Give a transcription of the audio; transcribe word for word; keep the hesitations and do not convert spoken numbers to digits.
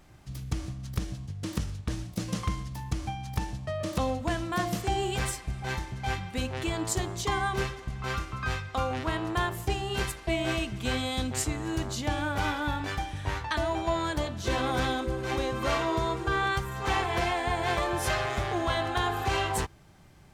Oh, when my feet begin to jump. Oh, when my feet begin to jump. I wanna jump with all my friends. When my feet